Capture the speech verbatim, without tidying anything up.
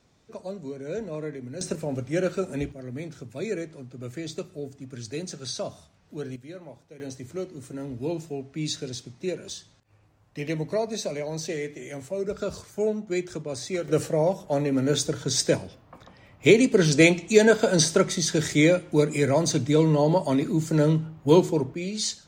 Antwoorde nadat die minister van verdediging in die parlement geweier het om te bevestig of die president se gesag oor die weermag tydens die vlootoefening Willful Peace gerespekteer is. Die Demokratiese Alliansie het 'n eenvoudige grondwet gebaseerde vraag aan die minister gestel. Het die president enige instruksies gegee oor Iran se deelname aan die oefening Willful Peace